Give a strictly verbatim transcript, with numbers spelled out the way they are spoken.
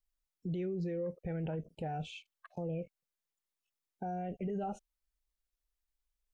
div zero payment type cash order, and it is asked